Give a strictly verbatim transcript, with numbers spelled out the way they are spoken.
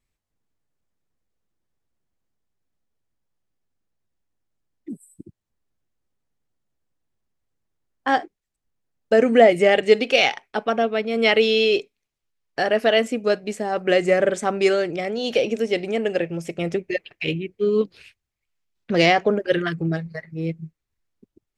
Eee, baru belajar jadi kayak, apa namanya, nyari, eee, referensi buat bisa belajar sambil nyanyi kayak gitu jadinya dengerin musiknya juga kayak gitu. Makanya aku dengerin lagu Mandarin.